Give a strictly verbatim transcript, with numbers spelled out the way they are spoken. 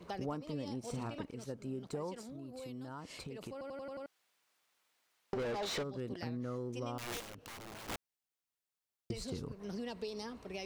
One thing that needs to happen is that the adults need to not take it. Their children are no longer used to.